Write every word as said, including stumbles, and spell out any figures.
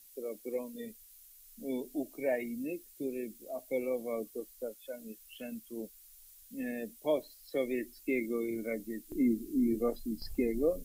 obrony Ukrainy, który apelował o dostarczanie sprzętu postsowieckiego i, radziec- i, i rosyjskiego.